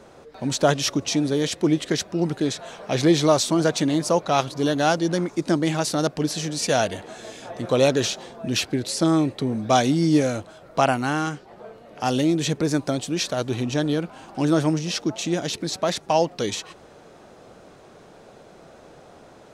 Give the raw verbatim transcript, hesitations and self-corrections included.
Vamos estar discutindo aí as políticas públicas, as legislações atinentes ao cargo de delegado e, da, e também relacionada à Polícia Judiciária. Tem colegas do Espírito Santo, Bahia, Paraná, além dos representantes do Estado do Rio de Janeiro, onde nós vamos discutir as principais pautas